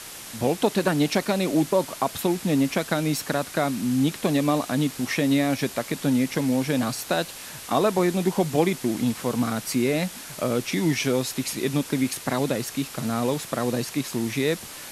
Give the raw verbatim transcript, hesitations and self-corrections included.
Bol to teda nečakaný útok, absolútne nečakaný, skrátka nikto nemal ani tušenia, že takéto niečo môže nastať, alebo jednoducho boli tu informácie, či už z tých jednotlivých spravodajských kanálov, spravodajských služieb,